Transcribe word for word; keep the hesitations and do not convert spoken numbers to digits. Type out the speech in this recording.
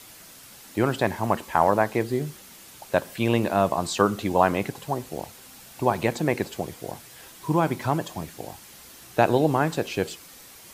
Do you understand how much power that gives you? That feeling of uncertainty, will I make it to twenty-four? Do I get to make it to twenty-four? Who do I become at twenty-four? That little mindset shift